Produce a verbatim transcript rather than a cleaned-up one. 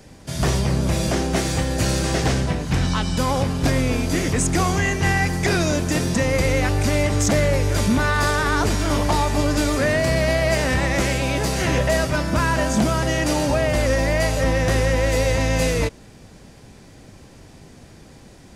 I don't think it's going that good today. I can't take my eyes off of the rain. Everybody's running away.